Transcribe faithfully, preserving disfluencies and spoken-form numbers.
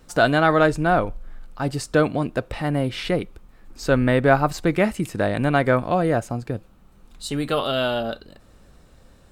And then I realised, no, I just don't want the penne shape. So maybe I'll have spaghetti today. And then I go, oh yeah, sounds good. See, we got uh,